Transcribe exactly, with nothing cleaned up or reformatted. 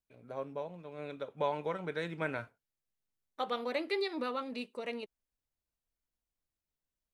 Daun bawang dengan bawang goreng bedanya di mana? Oh, bawang goreng kan yang bawang digoreng itu.